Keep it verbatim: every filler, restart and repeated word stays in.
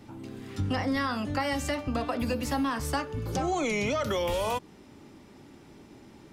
Nggak nyangka ya, Chef, Bapak juga bisa masak. Oh iya dong.